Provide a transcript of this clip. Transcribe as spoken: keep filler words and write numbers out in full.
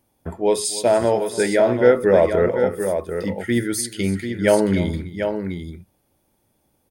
was son of the younger brother of the previous king Yongyi.